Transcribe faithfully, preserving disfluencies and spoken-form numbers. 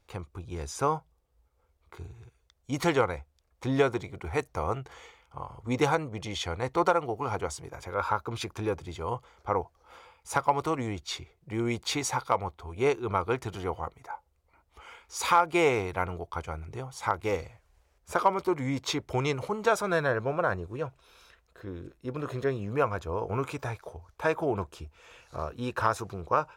캠프에서 그 이틀 전에 들려드리기로 했던 어, 위대한 뮤지션의 또 다른 곡을 가져왔습니다. 제가 가끔씩 들려드리죠. 바로 사카모토 류이치, 류이치 사카모토의 음악을 들으려고 합니다. 사계라는 곡 가져왔는데요. 사계. 사카모토 류이치 본인 혼자서 낸 앨범은 아니고요. 그 이분도 굉장히 유명하죠. 오누키 타이코, 타이코 오누키. 어, 이 가수분과